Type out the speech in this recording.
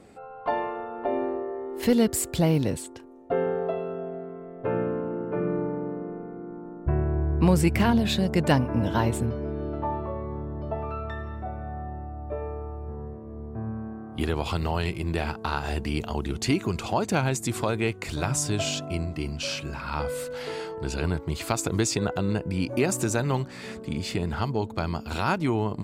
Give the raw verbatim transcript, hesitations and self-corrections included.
Philips Playlist. Musikalische Gedankenreisen. Jede Woche neu in der A R D Audiothek und heute heißt die Folge Klassisch in den Schlaf. Und es erinnert mich fast ein bisschen an die erste Sendung, die ich hier in Hamburg beim Radio